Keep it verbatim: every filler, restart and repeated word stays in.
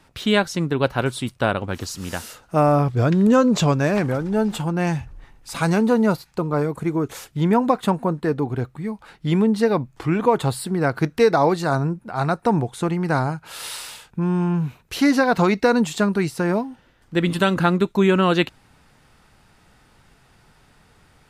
피해 학생들과 다를 수 있다라고 밝혔습니다. 아, 몇 년 전에 몇 년 전에 사 년 전이었던가요? 그리고 이명박 정권 때도 그랬고요. 이 문제가 불거졌습니다. 그때 나오지 않, 않았던 목소리입니다. 음, 피해자가 더 있다는 주장도 있어요. 네, 민주당 강덕구 의원은 어제